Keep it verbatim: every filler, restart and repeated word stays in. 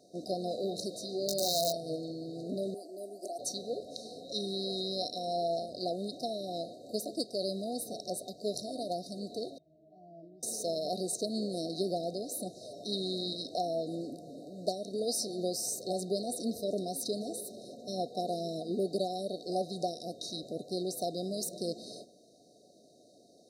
con objetivo uh, no, no lucrativo y uh, la única cosa que queremos es acoger a la gente uh, recién llegados y um, darles los, las buenas informaciones uh, para lograr la vida aquí, porque lo sabemos que